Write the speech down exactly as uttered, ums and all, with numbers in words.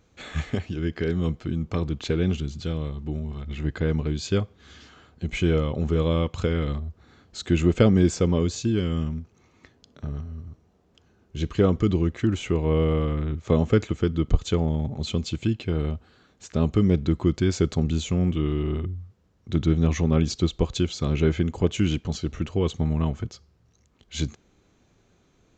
Il y avait quand même un peu une part de challenge de se dire euh, bon, euh, je vais quand même réussir. Et puis euh, on verra après euh, ce que je veux faire. Mais ça m'a aussi. euh, euh, j'ai pris un peu de recul sur. euh, Enfin, en fait, le fait de partir en, en scientifique, euh, c'était un peu mettre de côté cette ambition de, de devenir journaliste sportif. Ça, j'avais fait une croix dessus, j'y pensais plus trop à ce moment-là, en fait. J'ai-